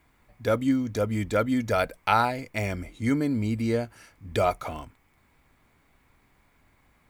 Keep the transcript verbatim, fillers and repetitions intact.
w w w dot i am human media dot com.